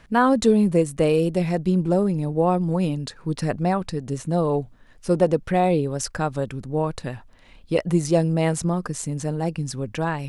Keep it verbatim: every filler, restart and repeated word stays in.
Now during this day there had been blowing a warm wind which had melted the snow, so that the prairie was covered with water, yet this young man's moccasins and leggings were dry.